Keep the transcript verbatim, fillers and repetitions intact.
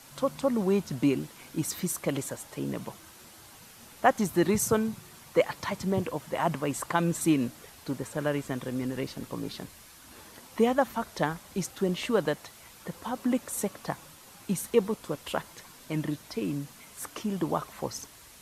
total wage bill is fiscally sustainable. That is the reason the attachment of the advice comes in to the Salaries and Remuneration Commission. The other factor is to ensure that the public sector is able to attract and retain skilled workforce